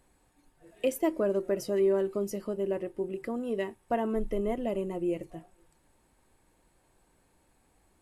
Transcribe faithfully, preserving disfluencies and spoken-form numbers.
Este acuerdo persuadió al Consejo de la República Unida para mantener la arena abierta.